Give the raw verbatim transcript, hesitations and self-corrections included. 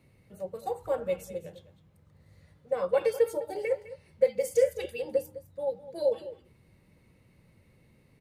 The focus of convex mirror. Now, what is the focal length? The distance between this pole